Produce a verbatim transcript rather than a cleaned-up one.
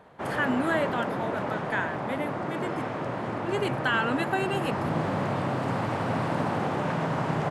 ทันด้วยตอนเขาแบบประกาศไม่ได้ไม่ได้ติดไม่ได้ติดตามแล้วไม่ค่อยได้เห็น